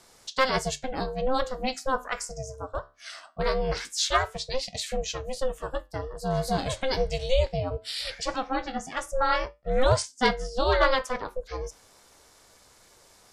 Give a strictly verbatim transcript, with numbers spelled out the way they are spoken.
Stelle. Also ich bin irgendwie nur unterwegs, nur auf Achse diese Woche. Und dann nachts schlafe ich nicht. Ich fühle mich schon wie so eine Verrückte. Also, also ich bin im Delirium. Ich habe auch heute das erste Mal Lust seit so langer Zeit auf ein kleines